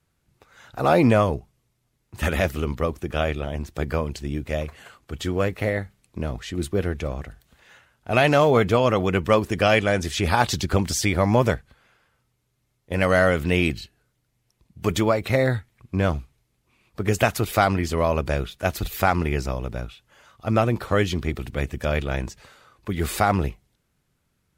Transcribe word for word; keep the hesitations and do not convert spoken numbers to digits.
And I know that Evelyn broke the guidelines by going to the U K, but do I care? No, she was with her daughter. And I know her daughter would have broke the guidelines if she had to, to come to see her mother in her hour of need. But do I care? No. Because that's what families are all about. That's what family is all about. I'm not encouraging people to break the guidelines, but your family